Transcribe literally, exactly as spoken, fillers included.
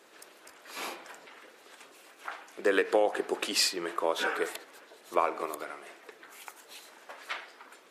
delle poche, pochissime cose che valgono veramente.